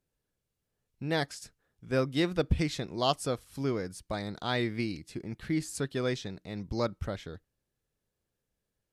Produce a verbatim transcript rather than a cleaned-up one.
Next, they'll give the patient lots of fluids by an I V to increase circulation and blood pressure.